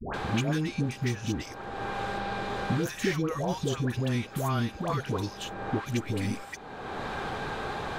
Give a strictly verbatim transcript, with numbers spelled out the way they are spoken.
Tiny inches deep. The chamber also contains fine particles which became